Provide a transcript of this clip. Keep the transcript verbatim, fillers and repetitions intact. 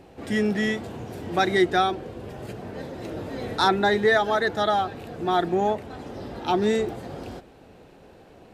তিন দি বাড়ি আইতাম, আর নাইলে আমারে তারা মারবো। আমি